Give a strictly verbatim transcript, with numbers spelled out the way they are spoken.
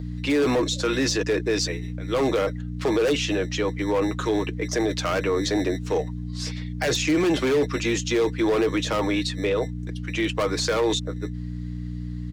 Gila monster lizard, there's a longer formulation of G L P one called exenatide or exendin four. As humans, we all produce G L P one every time we eat a meal. It's produced by the cells of the